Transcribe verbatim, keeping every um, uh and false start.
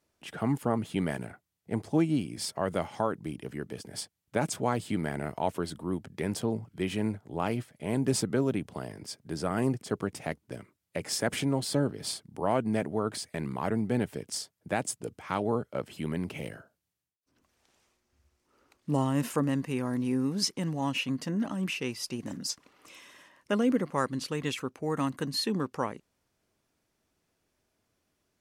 which come from Humana. Employees are the heartbeat of your business. That's why Humana offers group dental, vision, life, and disability plans designed to protect them. Exceptional service, broad networks, and modern benefits. That's the power of human care. Live from N P R News in Washington, I'm Shay Stevens. The Labor Department's latest report on consumer price